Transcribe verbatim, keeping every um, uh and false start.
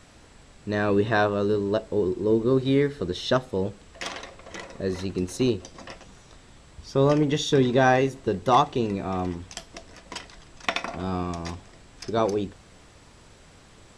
Now we have a little logo here for the shuffle, as you can see. So let me just show you guys the docking. Um, uh, forgot what you